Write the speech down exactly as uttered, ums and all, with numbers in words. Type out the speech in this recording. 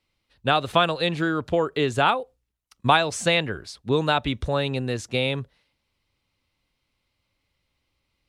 Now the final injury report is out. Miles Sanders will not be playing in this game.